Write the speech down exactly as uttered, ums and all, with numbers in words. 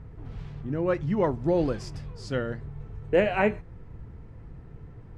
You know what? You are rollist, sir. There, I...